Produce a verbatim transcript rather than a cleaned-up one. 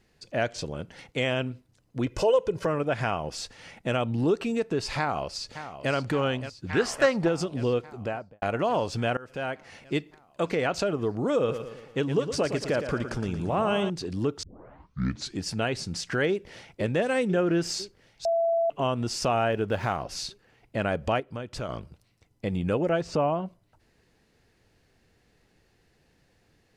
Excellent. And we pull up in front of the house, and I'm looking at this house, house and I'm going, house, this house, thing doesn't house, look house, that bad at all. As a matter of fact, it, okay, outside of the roof, it, it looks, looks like, like it's got, got pretty clean, clean lines. It looks, it's, it's nice and straight. And then I notice on the side of the house, and I bite my tongue. And you know what I saw?